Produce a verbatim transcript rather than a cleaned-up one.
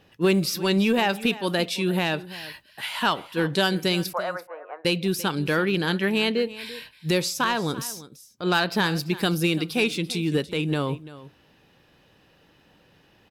When when you have people that you have helped or done things for everything, they do something dirty and underhanded, their silence a lot of times becomes the indication to you that they know